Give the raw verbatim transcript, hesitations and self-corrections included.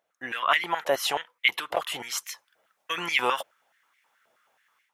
Leur alimentation est opportuniste, omnivore.